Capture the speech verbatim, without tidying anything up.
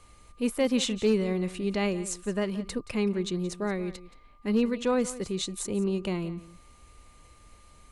He said he should be there in a few days, for that he took Cambridge in his road, and he rejoiced that he should see me again.